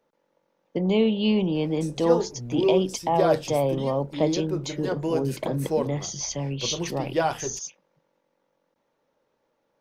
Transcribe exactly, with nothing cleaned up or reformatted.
The new union endorsed the eight-hour day while pledging to avoid unnecessary strikes.